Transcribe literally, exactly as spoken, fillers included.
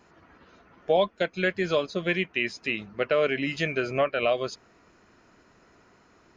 Pork cutlet is also very tasty, but our religion does not allow us.